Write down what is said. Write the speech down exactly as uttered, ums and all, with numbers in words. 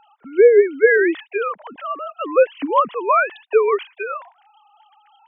Very, very still, Madonna, unless you want the light still or still.